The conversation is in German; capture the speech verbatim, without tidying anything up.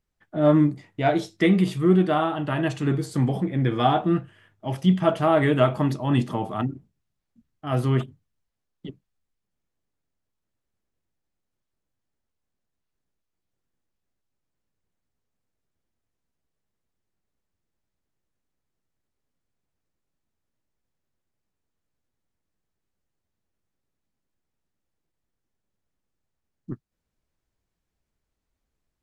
Ähm, ja, ich denke, ich würde da an deiner Stelle bis zum Wochenende warten. Auf die paar Tage, da kommt es auch nicht drauf an. Also ich,